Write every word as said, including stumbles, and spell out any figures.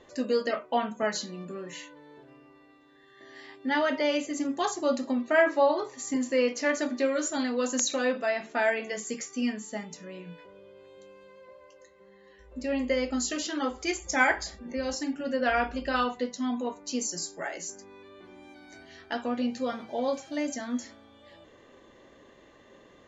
to build their own version in Bruges. Nowadays, it's impossible to compare both, since the Church of Jerusalem was destroyed by a fire in the sixteenth century. During the construction of this church, they also included a replica of the tomb of Jesus Christ. According to an old legend,